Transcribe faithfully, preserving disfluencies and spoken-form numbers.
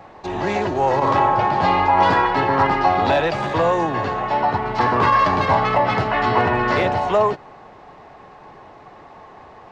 Reward, let it flow. It flows.